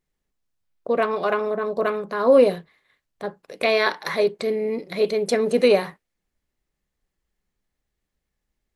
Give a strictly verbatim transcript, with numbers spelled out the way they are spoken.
kurang orang-orang kurang tahu ya. Tapi kayak hidden hidden gem gitu ya.